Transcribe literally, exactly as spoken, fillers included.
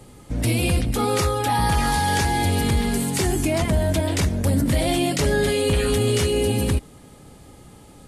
People rise together when they believe.